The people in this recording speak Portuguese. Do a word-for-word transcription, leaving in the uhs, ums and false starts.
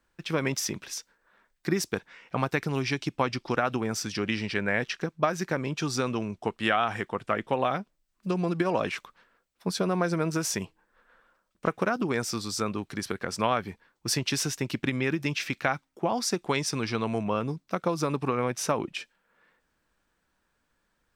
relativamente simples. CRISPR é uma tecnologia que pode curar doenças de origem genética, basicamente usando um copiar, recortar e colar do mundo biológico. Funciona mais ou menos assim. Para curar doenças usando o CRISPR Cas nove, os cientistas têm que primeiro identificar qual sequência no genoma humano está causando problema de saúde.